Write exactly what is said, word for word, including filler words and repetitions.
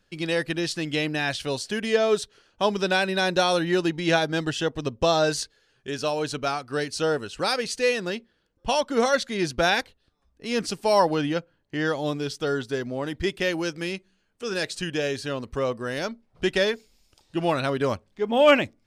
Heating and Air Conditioning Game Nashville Studios, home of the ninety-nine dollars yearly Beehive membership where the buzz is always about great service. Robbie Stanley, Paul Kuharsky is back. Ian Safar with you here on this Thursday morning. P K with me for the next two days here on the program. P K, good morning. How we doing? Good morning.